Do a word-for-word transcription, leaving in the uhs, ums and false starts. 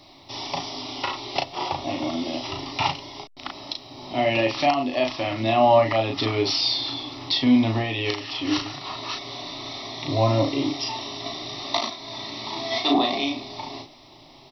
Hang on a minute. Alright, I found F M. Now all I gotta do is tune the radio to one oh eight. Wait.